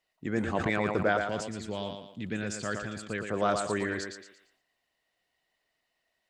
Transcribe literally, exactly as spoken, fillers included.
You've been helping out with the basketball team as well. You've been a star tennis player for the last four years.